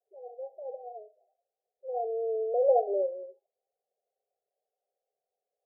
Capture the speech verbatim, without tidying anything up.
นอนไม่ค่อยได้นอนไม่ลงเลย